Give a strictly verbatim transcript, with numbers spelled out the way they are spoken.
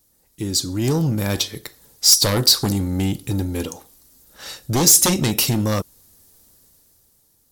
is real magic starts when you meet in the middle. This statement came up